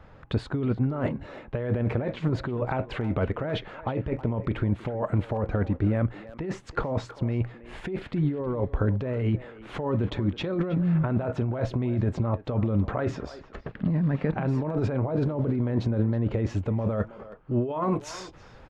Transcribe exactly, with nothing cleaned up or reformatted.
to school at nine. They are then collected from school at three by the creche. I pick them up between four and four thirty p.m. This costs me fifty euro per day for the two children, mm. and that's in Westmeath. It's not Dublin prices. Yeah, my goodness. And one other saying, why does nobody mention that in many cases the mother wants